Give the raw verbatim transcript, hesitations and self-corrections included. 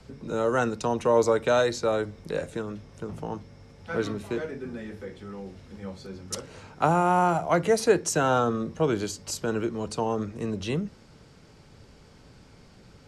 Uh, ran the time trials okay, so yeah, feeling feeling fine. How, did, fit. how did the knee affect you at all in the off season, Brad? Uh, I guess it um, probably just spent a bit more time in the gym.